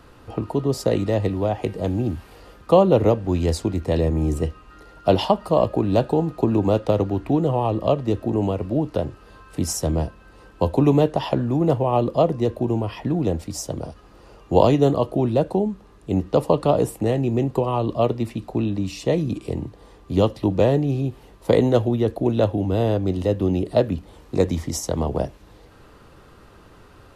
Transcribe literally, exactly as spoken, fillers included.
القدس إله الواحد أمين. قال الرب يسوع لتلاميذه: الحق أقول لكم، كل ما تربطونه على الأرض يكون مربوطا في السماء، وكل ما تحلونه على الأرض يكون محلولا في السماء. وأيضا أقول لكم، إن اتفق اثنان منكم على الأرض في كل شيء يطلبانه فإنه يكون لهما من لدن أبي الذي في السماوات.